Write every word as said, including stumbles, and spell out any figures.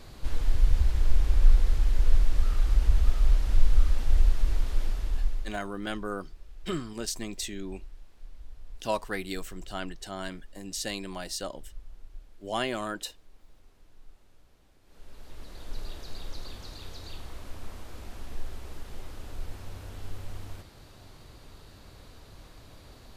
And I remember listening to talk radio from time to time and saying to myself, why aren't